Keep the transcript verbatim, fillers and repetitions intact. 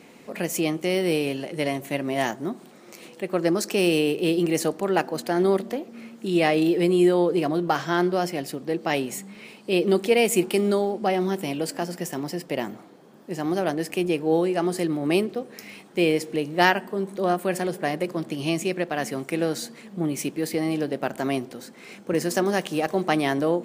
reciente de, de la enfermedad, ¿no? Recordemos que eh, ingresó por la costa norte y ha venido, digamos, bajando hacia el sur del país. Eh, no quiere decir que no vayamos a tener los casos que estamos esperando. Estamos hablando es que llegó, digamos, el momento de desplegar con toda fuerza los planes de contingencia y de preparación que los municipios tienen y los departamentos. Por eso estamos aquí acompañando